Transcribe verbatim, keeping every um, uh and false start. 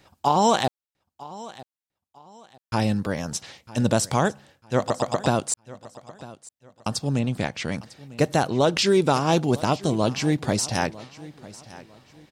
All all all high-end brands. And the best part, they're about they're about responsible manufacturing. Get that luxury vibe without the luxury price tag.